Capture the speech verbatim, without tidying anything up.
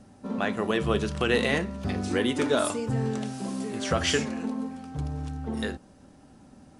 Microwave, I just put it in and it's ready to go. Instruction. It